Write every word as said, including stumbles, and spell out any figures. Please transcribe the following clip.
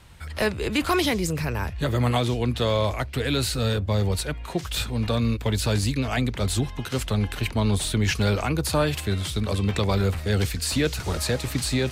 Äh, wie komme ich an diesen Kanal? Ja, wenn man also unter Aktuelles äh, bei WhatsApp guckt und dann Polizei Siegen eingibt als Suchbegriff, dann kriegt man uns ziemlich schnell angezeigt. Wir sind also mittlerweile verifiziert oder zertifiziert.